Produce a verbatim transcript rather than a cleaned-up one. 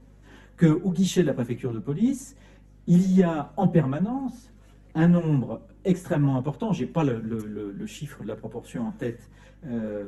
qu'au guichet de la préfecture de police, il y a en permanence un nombre extrêmement important, je n'ai pas le, le, le chiffre de la proportion en tête, euh,